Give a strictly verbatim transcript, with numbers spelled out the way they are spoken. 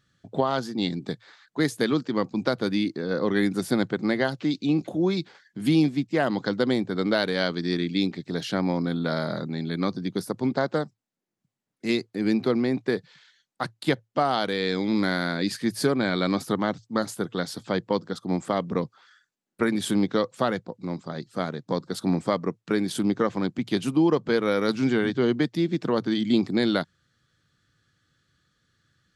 Quasi niente. Questa è l'ultima puntata di eh, Organizzazione per Negati, in cui vi invitiamo caldamente ad andare a vedere i link che lasciamo nella, nelle note di questa puntata e eventualmente acchiappare una iscrizione alla nostra mar- masterclass Fai podcast come un fabbro, prendi sul micro- fare po- non fai, fare podcast come un fabbro, prendi sul microfono e picchia giù duro per raggiungere i tuoi obiettivi. Trovate i link nella